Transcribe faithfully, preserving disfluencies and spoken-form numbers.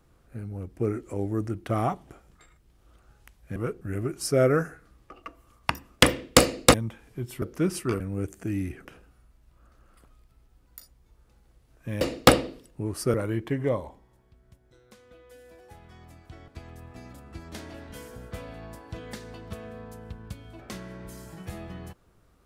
And we'll put it over the top. Rivet, rivet setter. And it's with this ribbon with the, and we'll set ready to go.